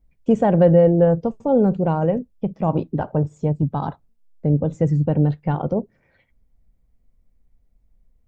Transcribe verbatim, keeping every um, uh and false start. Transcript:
Ti serve del tofu al naturale che trovi da qualsiasi parte, in qualsiasi supermercato.